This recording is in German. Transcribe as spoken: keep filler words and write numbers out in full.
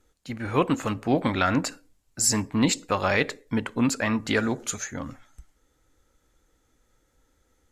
Die Behörden von Burgenland sind nicht bereit, mit uns einen Dialog zu führen.